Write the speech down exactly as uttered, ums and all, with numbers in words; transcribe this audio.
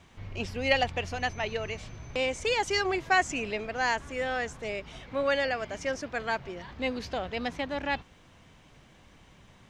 instruir a las personas mayores. Eh, sí, ha sido muy fácil, en verdad, ha sido este, muy buena la votación, súper rápida. Me gustó, demasiado rápido.